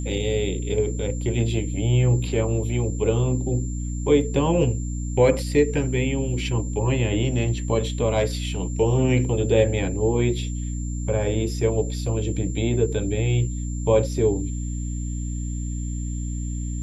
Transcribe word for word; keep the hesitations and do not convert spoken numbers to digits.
é, é, é aquele de vinho que é um vinho branco, ou então pode ser também um champanhe aí, né? A gente pode estourar esse champanhe quando der meia-noite, para aí ser uma opção de bebida também. Pode ser o